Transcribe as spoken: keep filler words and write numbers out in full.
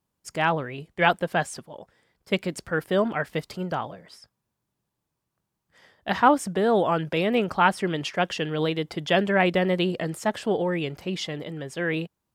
gallery throughout the festival. Tickets per film are fifteen dollars. A House bill on banning classroom instruction related to gender identity and sexual orientation in Missouri